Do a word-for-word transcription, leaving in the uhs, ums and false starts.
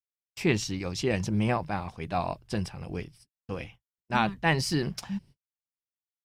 确实有些人是没有办法回到正常的位置，对。那但是